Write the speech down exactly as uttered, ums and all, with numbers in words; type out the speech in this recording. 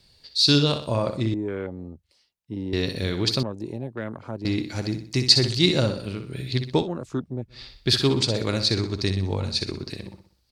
sidder og i, øh, i uh, Wisdom of the Enneagram har de, har de detaljeret, altså hele bogen er fyldt med beskrivelser af, hvordan ser det ud på det niveau, hvordan ser det ud på det niveau.